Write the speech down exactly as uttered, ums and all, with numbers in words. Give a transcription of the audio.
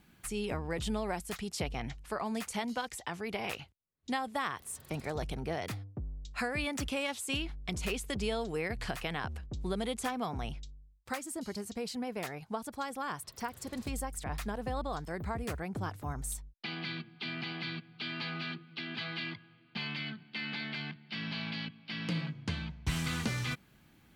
See Original Recipe Chicken for only ten bucks every day. Now that's finger-licking good. Hurry into K F C and taste the deal we're cooking up. Limited time only. Prices and participation may vary while supplies last. Tax, tip, and fees extra. Not available on third-party ordering platforms.